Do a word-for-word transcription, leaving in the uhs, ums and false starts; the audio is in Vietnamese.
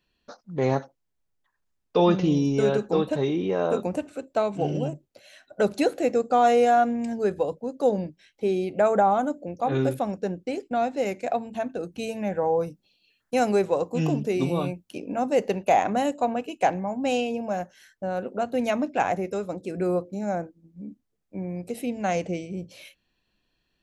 Đẹp. Ừ, Tôi thì tôi tôi ờ, cũng tôi thích thấy tôi ờ, cũng thích Victor Vũ ấy. ừm, Đợt trước thì tôi coi um, Người vợ cuối cùng, thì đâu đó nó cũng có một cái ừ, phần tình tiết nói về cái ông thám tử Kiên này rồi. Nhưng mà Người vợ cuối cùng ừm, đúng thì rồi. kiểu nói về tình cảm ấy, có mấy cái cảnh máu me, nhưng mà ờ, lúc đó tôi nhắm mắt lại thì tôi vẫn chịu được. Nhưng mà ừm, cái phim này thì